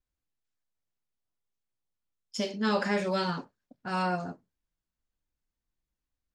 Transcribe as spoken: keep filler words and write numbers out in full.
行，那我开始问了。呃，